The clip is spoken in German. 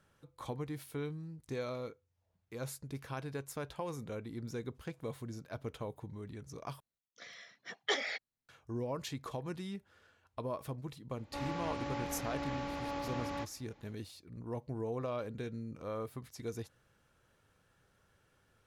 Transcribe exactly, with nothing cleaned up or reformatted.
Comedy-Film der ersten Dekade der zweitausender, die eben sehr geprägt war von diesen Apatow-Komödien. So, ach, raunchy Comedy, aber vermutlich über ein Thema und über eine Zeit, die mich nicht besonders interessiert, nämlich ein Rock'n'Roller in den äh, fünfziger, sechziger